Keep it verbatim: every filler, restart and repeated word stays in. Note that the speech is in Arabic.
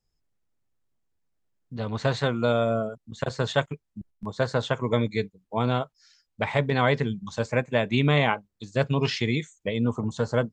ده مسلسل آه، مسلسل شكل مسلسل شكله جامد جدا، وانا بحب نوعيه المسلسلات القديمه، يعني بالذات نور الشريف، لانه في المسلسلات